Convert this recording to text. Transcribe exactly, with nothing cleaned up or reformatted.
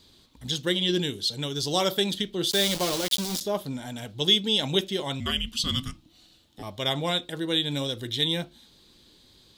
I'm just bringing you the news. I know there's a lot of things people are saying about elections and stuff, and, and I, believe me, I'm with you on ninety percent of it. Uh, but I want everybody to know that Virginia